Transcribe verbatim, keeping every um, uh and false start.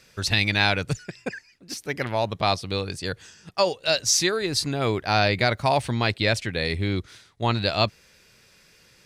hanging out at the... I'm just thinking of all the possibilities here. Oh, uh, serious note, I got a call from Mike yesterday who wanted to up